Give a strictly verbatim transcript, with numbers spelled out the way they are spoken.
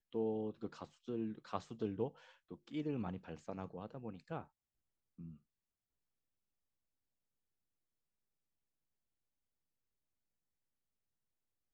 또 그 가수들 가수들도 또 끼를 많이 발산하고 하다 보니까 음,